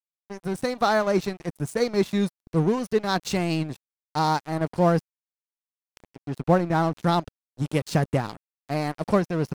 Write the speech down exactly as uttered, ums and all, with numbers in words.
It's the same violations. It's the same issues. The rules did not change. Uh, and, of course, if you're supporting Donald Trump, you get shut down. And, of course, there was